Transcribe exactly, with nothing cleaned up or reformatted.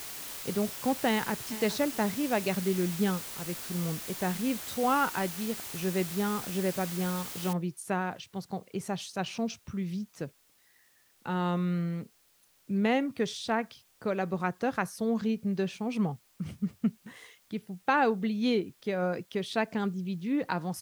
Et donc, quand à petite échelle, tu arrives à garder le lien avec tout le monde et tu arrives, toi, à dire je vais bien, je vais pas bien, j'ai envie de ça. Je pense qu'on, et ça, ça change plus vite. Euh, même que chaque collaborateur a son rythme de changement. Qu'il ne faut pas oublier que, que chaque individu avance